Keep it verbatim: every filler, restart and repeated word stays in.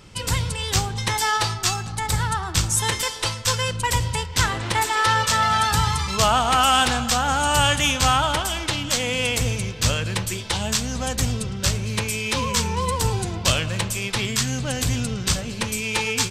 வானம்பாடி வாழ்விலே வருந்தி அழுவதில்லை, வணங்கி விழுவதில்லை.